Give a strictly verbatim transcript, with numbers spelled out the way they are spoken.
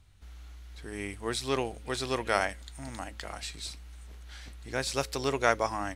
Three. Where's the little? Where's the little guy? Oh my gosh, he's. You guys left the little guy behind.